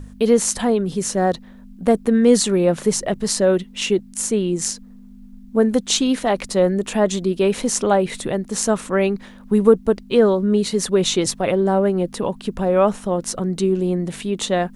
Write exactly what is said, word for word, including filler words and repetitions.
It is time, he said, that the misery of this episode should cease. When the chief actor in the tragedy gave his life to end the suffering, we would but ill meet his wishes by allowing it to occupy our thoughts unduly in the future.